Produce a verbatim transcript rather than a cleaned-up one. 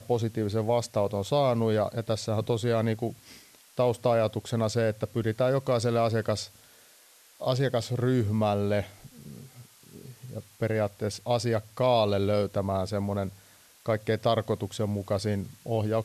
positiivisen vastaanoton saanut ja, ja tässä on tosiaan niin kuin tausta-ajatuksena se, että pyritään jokaiselle asiakas, asiakasryhmälle ja periaatteessa asiakkaalle löytämään semmoinen kaikkein tarkoituksenmukaisin ohjaus